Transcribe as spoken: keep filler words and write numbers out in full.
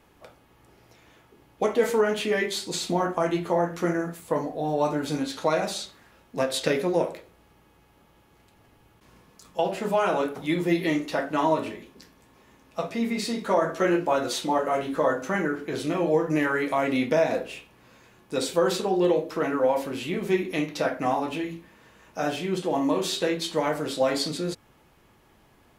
What differentiates the Smart I D card printer from all others in its class? Let's take a look. Ultraviolet U V ink technology. A P V C card printed by the Smart I D card printer is no ordinary I D badge. This versatile little printer offers U V ink technology as used on most states' driver's licenses